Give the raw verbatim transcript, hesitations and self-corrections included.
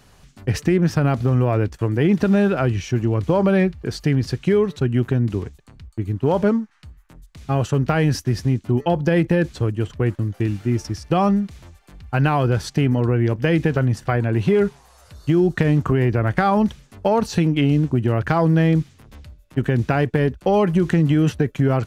Steam is an app downloaded from the internet. Are you sure you want to open it? Steam is secure, so you can do it. Begin to open. Now sometimes this needs to update it, so just wait until this is done. And now the Steam already updated and is finally here. You can create an account or sign in with your account name. You can type it, or you can use the Q R